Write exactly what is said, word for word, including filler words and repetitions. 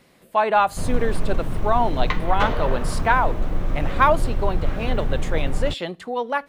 Fight off suitors to the throne like Bronco and Scout? And how's he going to handle the transition to elected